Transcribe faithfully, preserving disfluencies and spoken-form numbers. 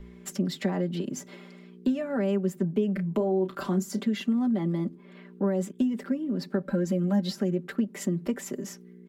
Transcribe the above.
strategies. E R A was the big, bold constitutional amendment, whereas Edith Green was proposing legislative tweaks and fixes.